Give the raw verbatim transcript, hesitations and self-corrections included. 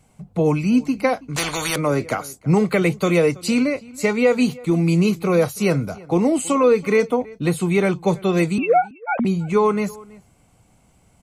política del gobierno de Kast. Nunca en la historia de Chile se había visto que un ministro de Hacienda, con un solo decreto, le subiera el costo de vida a millones